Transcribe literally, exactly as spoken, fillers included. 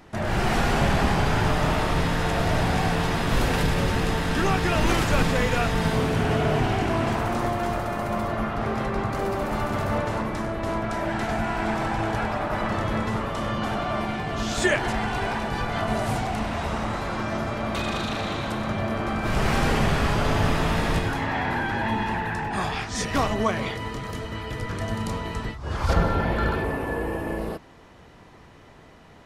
You're not gonna lose us, Ada! Shit! Oh, she got away.